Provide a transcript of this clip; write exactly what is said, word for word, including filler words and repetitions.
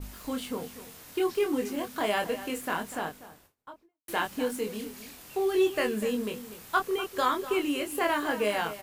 خوش ہوں کیونکہ مجھے قیادت کے ساتھ ساتھ اپنے ساتھیوں سے بھی پوری تنظیم میں اپنے کام کے لیے سراہا گیا۔